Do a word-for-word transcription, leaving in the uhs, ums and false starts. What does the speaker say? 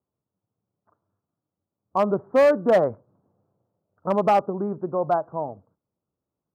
On the third day, I'm about to leave to go back home.